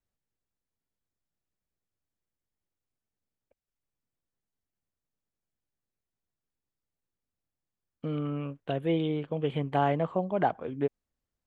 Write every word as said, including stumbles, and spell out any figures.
Ừm, tại vì công việc hiện tại nó không có đáp ứng được